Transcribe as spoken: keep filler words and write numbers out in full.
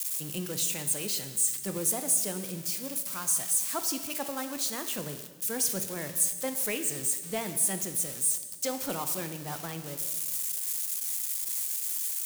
In English translations, the Rosetta Stone intuitive process helps you pick up a language naturally, first with words, then phrases, then sentences. Don't put off learning that language.